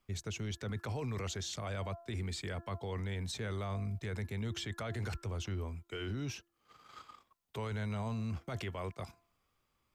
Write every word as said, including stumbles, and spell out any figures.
niistä syistä, mitkä Hondurasissa ajavat ihmisiä pakoon, niin siellä on tietenkin yksi kaiken kattava syy on köyhyys. Toinen on väkivalta.